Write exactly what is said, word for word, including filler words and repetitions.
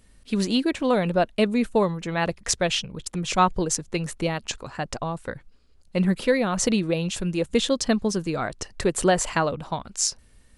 He was eager to learn about every form of dramatic expression which the metropolis of things theatrical had to offer, and her curiosity ranged from the official temples of the art to its less hallowed haunts.